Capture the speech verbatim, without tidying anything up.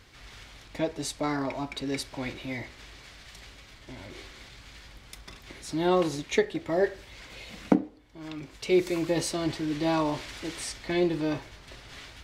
cut the spiral up to this point here. Um, so now this is the tricky part. Um, taping this onto the dowel. It's kind of a